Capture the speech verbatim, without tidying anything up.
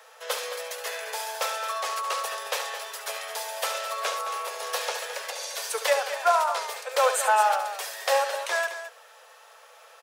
Don't get me wrong, I know it's hard.